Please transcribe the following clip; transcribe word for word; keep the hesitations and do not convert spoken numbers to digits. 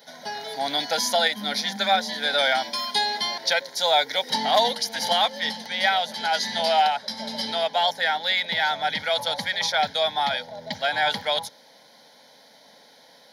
Un, un tas salīdzinoši izdevās, izveidojām četru cilvēku grupu. Augsti, slapi, bija jāuzmanās no, no baltajām līnijām, arī braucot finišā, domāju, lai neuzbraucu